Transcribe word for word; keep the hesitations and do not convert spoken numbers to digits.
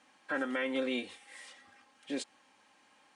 kind of manually just